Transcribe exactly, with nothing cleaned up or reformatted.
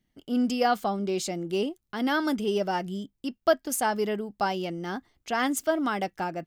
India foundation ಗೆ ಅನಾಮಧೇಯವಾಗಿ ಇಪ್ಪತ್ತು ಸಾವಿರ ರೂಪಾಯನ್ನ ಟ್ರಾನ್ಸ್‌ಫ಼ರ್ ಮಾಡಕ್ಕಾಗತ್ತಾ?